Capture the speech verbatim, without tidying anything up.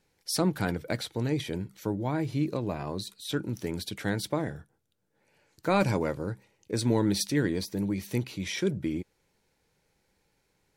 some kind of explanation for why he allows certain things to transpire. God, however, is more mysterious than we think he should be.